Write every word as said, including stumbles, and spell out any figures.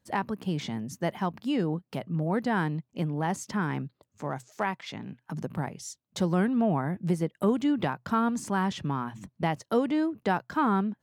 applications that help you get more done in less time for a fraction of the price. To learn more, visit odoo dot com slash moth. That's odoo dot com